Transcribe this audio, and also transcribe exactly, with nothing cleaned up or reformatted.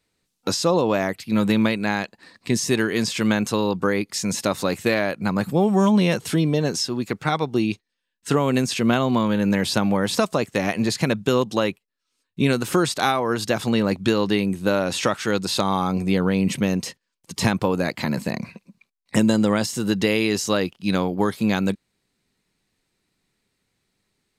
a solo act, you know, they might not consider instrumental breaks and stuff like that. And I'm like, well, we're only at three minutes, so we could probably throw an instrumental moment in there somewhere, stuff like that, and just kind of build like, you know, the first hour is definitely like building the structure of the song, the arrangement, the tempo, that kind of thing. And then the rest of the day is like, you know, working on the